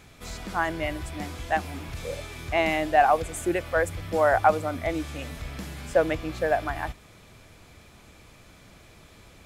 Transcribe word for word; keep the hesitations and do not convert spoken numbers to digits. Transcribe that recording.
Time management, that one. And that I was a student first before I was on any team. So making sure that my